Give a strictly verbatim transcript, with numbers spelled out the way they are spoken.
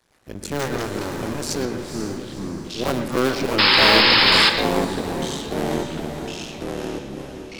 interior group, and this is one version of that.